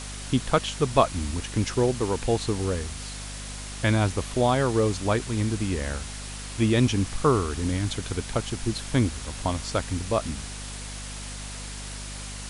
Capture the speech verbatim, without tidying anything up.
He touched the button which controlled the repulsive rays, and as the flyer rose lightly into the air, the engine purred in answer to the touch of his finger upon a second button.